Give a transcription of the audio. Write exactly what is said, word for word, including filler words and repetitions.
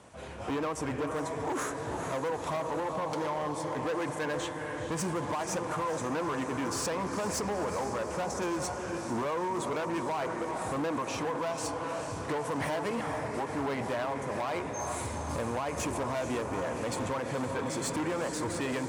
But you notice a big difference? Oof, a little pump, a little pump in the arms, a great way to finish. This is with bicep curls. Remember, you can do the same principle with overhead presses, rows, whatever you'd like. But remember, short rests, go from heavy, work your way down to light, and light should feel heavy at the end. Thanks for joining Pivot Fitness's Studio Mix. We'll see you again.